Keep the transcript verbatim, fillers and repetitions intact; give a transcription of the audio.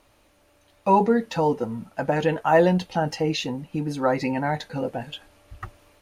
Ober told them about an island plantation he was writing an article about.